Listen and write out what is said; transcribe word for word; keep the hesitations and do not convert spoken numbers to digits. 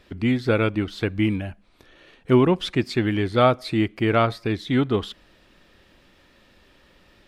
Tudi zaradi vsebine. Evropske civilizacije, ki raste iz judovske